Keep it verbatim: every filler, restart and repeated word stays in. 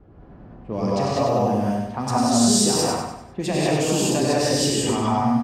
主啊，教导我们常常思想，就像一棵树在在细水旁